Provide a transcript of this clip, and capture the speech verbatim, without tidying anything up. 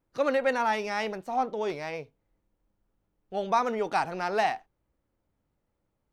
ก็มันไม่เป็นอะไรไงมันซ่อนตัวอยู่ไงงงบ้ามันมีโอกาสทั้งนั้นแหละ